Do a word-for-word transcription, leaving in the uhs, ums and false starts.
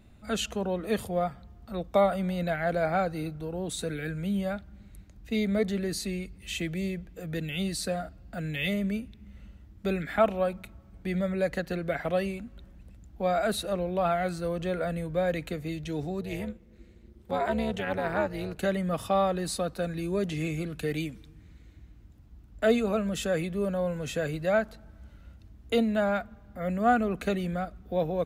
أشكر الإخوة القائمين على هذه الدروس العلمية في مجلس شبيب بن عيسى النعيمي بالمحرق بمملكة البحرين، وأسأل الله عز وجل أن يبارك في جهودهم وأن يجعل هذه الكلمة خالصة لوجهه الكريم. أيها المشاهدون والمشاهدات، إن عنوان الكلمة وهو